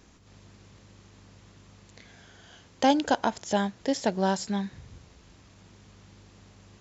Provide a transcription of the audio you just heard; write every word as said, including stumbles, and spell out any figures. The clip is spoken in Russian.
танька овца ты согласна